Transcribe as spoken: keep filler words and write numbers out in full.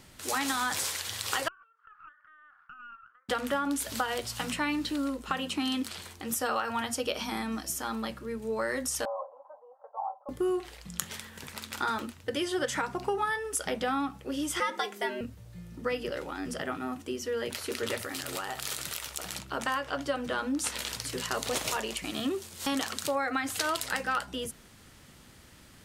Why not? I got Dum Dums, but I'm trying to potty train, and so I wanted to get him some like rewards. So these would be for going poo-poo. Um, but these are the tropical ones. I don't, he's had like them regular ones. I don't know if these are like super different or what. But a bag of Dum Dums to help with potty training. And for myself, I got these